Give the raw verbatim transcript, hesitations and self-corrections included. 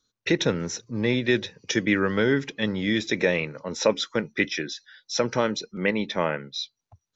Pitons needed to be removed and used again on subsequent pitches, sometimes many times.